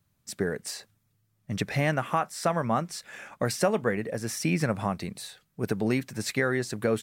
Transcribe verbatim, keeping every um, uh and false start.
spirits. In Japan, the hot summer months are celebrated as a season of hauntings, with the belief that the scariest of ghost